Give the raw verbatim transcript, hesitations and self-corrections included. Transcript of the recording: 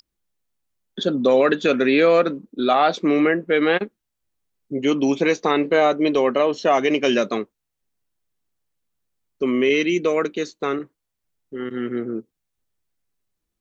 अच्छा, दौड़ चल रही है और लास्ट मोमेंट पे मैं जो दूसरे स्थान पे आदमी दौड़ रहा है उससे आगे निकल जाता हूँ। तो मेरी दौड़ के स्थान। हम्म हम्म हम्म हम्म।